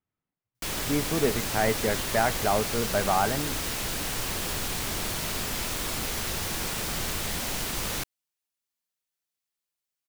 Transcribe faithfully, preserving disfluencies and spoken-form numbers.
Die Zulässigkeit der Sperrklausel bei Wahlen